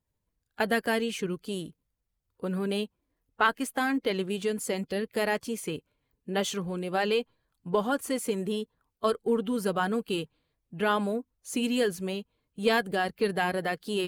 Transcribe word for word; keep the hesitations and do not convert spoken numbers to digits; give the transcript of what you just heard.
اداکاری شروع کی انہوں نے پاکستان ٹیلی ویژن سینٹر کراچی سے نشر ہونے والے بہت سے سندھی اور اردو زبانوں کے ڈراموں سیریلز میں یادگار کردار ادا کیے